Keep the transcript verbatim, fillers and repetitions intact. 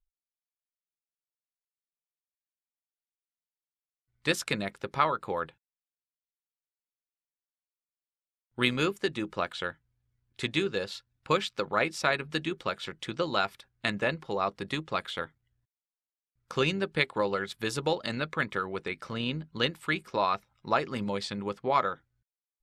Disconnect the power cord. Remove the duplexer. To do this, push the right side of the duplexer to the left and then pull out the duplexer. Clean the pick rollers visible in the printer with a clean, lint-free cloth lightly moistened with water.